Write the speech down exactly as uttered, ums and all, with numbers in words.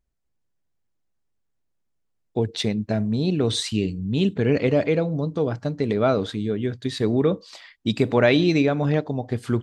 ochenta mil o cien mil, pero era, era un monto bastante elevado, sí, yo, yo estoy seguro, y que por ahí, digamos, era como que fluctuaba